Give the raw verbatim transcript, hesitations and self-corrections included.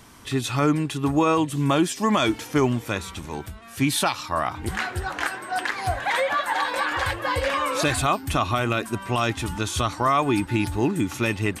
It is home to the world's most remote film festival, Fi Sahara. Set up to highlight the plight of the Sahrawi people who fled here